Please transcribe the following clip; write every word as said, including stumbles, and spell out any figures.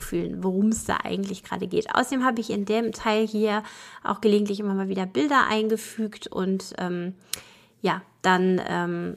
fühlen, worum es da eigentlich gerade geht. Außerdem habe ich in dem Teil hier auch gelegentlich immer mal wieder Bilder eingefügt und ähm, ja, dann ähm,